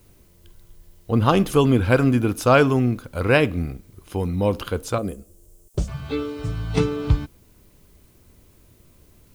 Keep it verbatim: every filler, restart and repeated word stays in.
Und heint will mir hören die Erzählung Regen von Mordechai Zanin.